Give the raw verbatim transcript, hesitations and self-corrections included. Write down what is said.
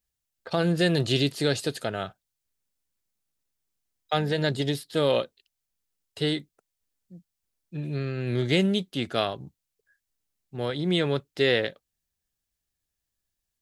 完全な自立が一つかな。完全な自立と、て、うん、無限にっていうか、もう意味を持って、